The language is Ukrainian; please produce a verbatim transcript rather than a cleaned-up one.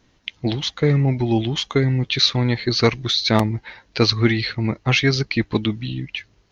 Лускаємо було лускаємо ті соняхи з гарбузцями та з горіхами, аж язики подубіють.